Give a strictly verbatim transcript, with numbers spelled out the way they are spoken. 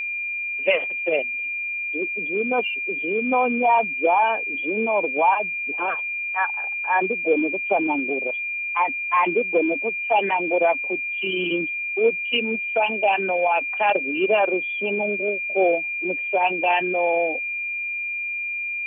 Vincent, zvino zvinonyadza, zvinorwadza, handigoni kutsanangura. Handigoni kutsanangura kuti kuti musangano wakarwira rusununguko, musangano